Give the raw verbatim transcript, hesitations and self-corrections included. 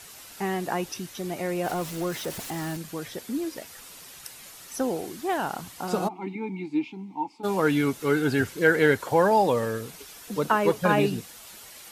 and I teach in the area of worship and worship music. So yeah. Um, so are you a musician also? Are you, or is your area choral, or what? I, what kind I, of music?